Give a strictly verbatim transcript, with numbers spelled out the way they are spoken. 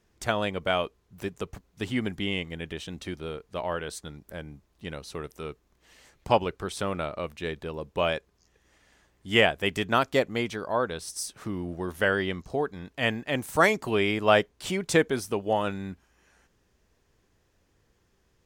telling about the the, the human being in addition to the, the artist and, and, you know, sort of the public persona of Jay Dilla. But yeah, they did not get major artists who were very important. And, and frankly, like Q-Tip is the one